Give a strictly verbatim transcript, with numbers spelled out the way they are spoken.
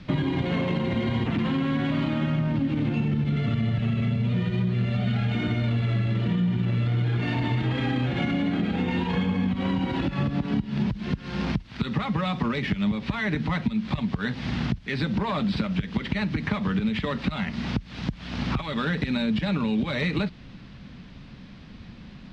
The proper operation of a fire department pumper is a broad subject which can't be covered in a short time. However, in a general way, let's